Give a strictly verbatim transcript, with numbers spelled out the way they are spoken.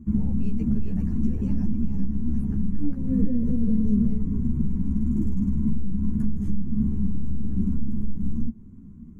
もう見えてくるような感じは嫌がね嫌がね